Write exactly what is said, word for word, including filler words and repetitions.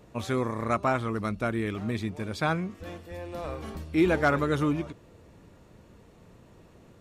el seu repàs alimentari el més interessant, i la Carme Gasull,